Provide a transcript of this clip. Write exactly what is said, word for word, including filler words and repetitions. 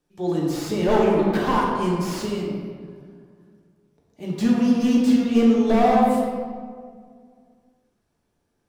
People in sin. Oh, we were caught in sin. And do we need to, in love,